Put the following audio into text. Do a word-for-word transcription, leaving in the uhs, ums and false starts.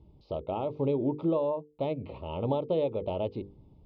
सकाळ फुडें उठलों काय घाण मारता ह्या गटाराची.